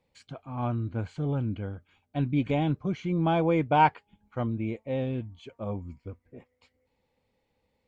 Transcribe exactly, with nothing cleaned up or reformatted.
on the cylinder and began pushing my way back from the edge of the pit.